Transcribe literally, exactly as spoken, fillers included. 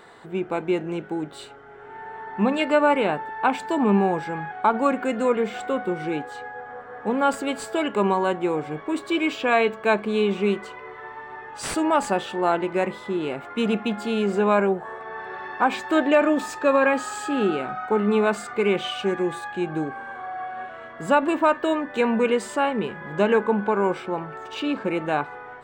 Ви победный путь. Мне говорят, а что мы можем, о горькой доле что тужить? У нас ведь столько молодежи, пусть и решает, как ей жить. С ума сошла олигархия в перипетии заварух. А что для русского Россия, коль не воскресший русский дух? Забыв о том, кем были сами в далеком прошлом, в чьих рядах,